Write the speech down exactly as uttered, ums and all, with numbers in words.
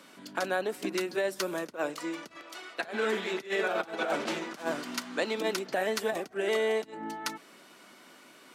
And I know feel the best for my body. I know you live about me. Many, many times where I pray,